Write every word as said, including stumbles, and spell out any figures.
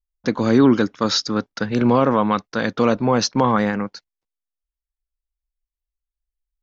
kohe julgelt vastu võtta, ilma arvamata, et oled moest maha jäänud.